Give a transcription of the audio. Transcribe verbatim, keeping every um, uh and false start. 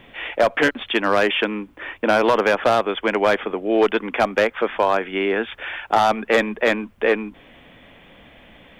our parents' generation, you know, a lot of our fathers went away for the war, didn't come back for five years, um, and and and